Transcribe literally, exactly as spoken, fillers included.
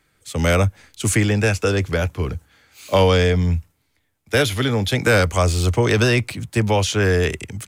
som er der. Sofie Linde er stadigvæk vært på det. Og øhm, der er selvfølgelig nogle ting, der presser sig på. Jeg ved ikke, det er vores, øh,